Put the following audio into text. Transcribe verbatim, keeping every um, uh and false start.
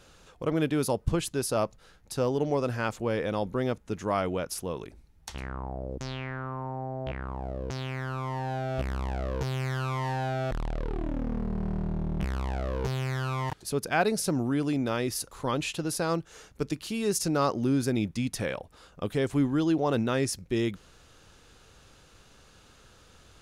What I'm going to do is I'll push this up to a little more than halfway, and I'll bring up the dry wet slowly. So it's adding some really nice crunch to the sound, but the key is to not lose any detail. Okay, if we really want a nice big